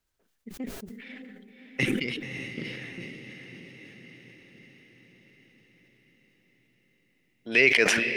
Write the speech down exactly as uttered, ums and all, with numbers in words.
ليه كده؟